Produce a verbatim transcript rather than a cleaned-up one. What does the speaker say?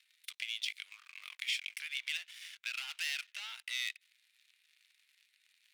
Tupinigi, che è una location incredibile, verrà aperta e